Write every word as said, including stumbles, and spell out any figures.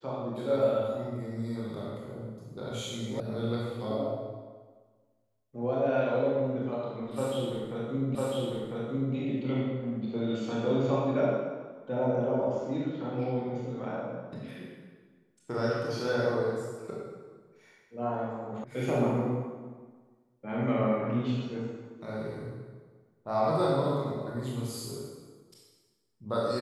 صاحبي كده خمسمية جنيه ولا كام ولا عشرين جنيه هنعمل لك الحوار ده. ولا ولا جنيه دفعته. ما دفعتش غير تلاتين تلاتين جنيه جبت لهم بتاع الصيدلي صاحبي ده تلات آلاف عصير، فاهم؟ هو والناس اللي معاه. طلع انت شقي قوي يا اسطى. لا يا اسطى، اسأل محمود، فاهم؟ ما ما جيش اساسا. ايوه. عامة برضه ما باجيش بس. ب...